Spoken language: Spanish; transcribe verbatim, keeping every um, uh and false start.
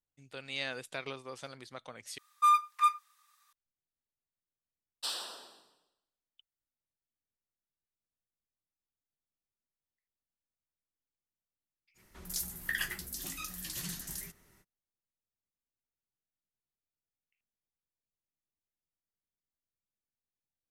sintonía de estar los dos en la misma conexión.